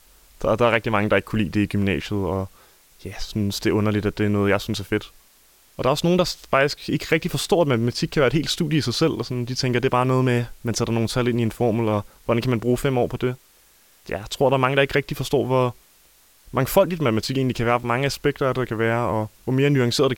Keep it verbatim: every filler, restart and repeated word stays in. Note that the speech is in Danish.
Der, der er rigtig mange, der ikke kunne lide det i gymnasiet, og ja, synes det er underligt, at det er noget, jeg synes er fedt. Og der er også nogen, der faktisk ikke rigtig forstår, at matematik kan være et helt studie i sig selv, og sådan, de tænker, at det er bare noget med, man sætter nogle tal ind i en formel, og hvordan kan man bruge fem år på det? Ja, jeg tror, der er mange, der ikke rigtig forstår, hvor mangfoldigt matematik egentlig kan være, hvor mange aspekter der kan være, og hvor mere nuanceret det